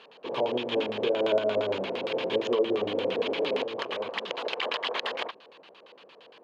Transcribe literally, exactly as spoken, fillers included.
prominent uh, enjoying